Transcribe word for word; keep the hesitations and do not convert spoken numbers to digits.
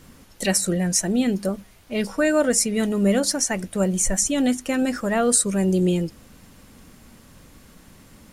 Tras su lanzamiento, el juego recibió numerosas actualizaciones que han mejorado su rendimiento.